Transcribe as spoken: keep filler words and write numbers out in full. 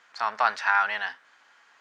ซ้อมตอนเช้าเนี่ยนะ